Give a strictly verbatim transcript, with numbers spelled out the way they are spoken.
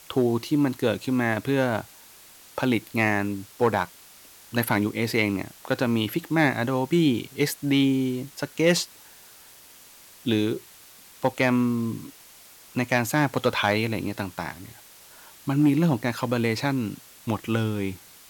tool ที่มันเกิดขึ้นมาเพื่อผลิตงาน Product ในฝั่ง ยู เอ็กซ์ เองเนี่ยก็จะมี Figma Adobe เอ็กซ์ ดี Sketch หรือโปรแกรมในการสร้าง Prototype อะไรอย่างเงี้ยต่างๆเนี่ยมันมีเรื่องของการ Collaboration หมดเลย